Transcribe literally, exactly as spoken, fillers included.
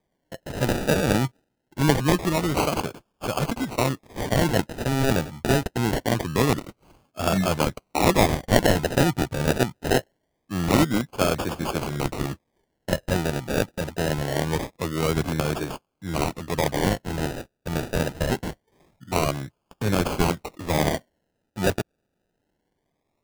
And let's go to another subject. So I think it's on all the responsibility uh, of like all the really uh, this is something that we almost a good idea is you know a good idea. Um, and I think that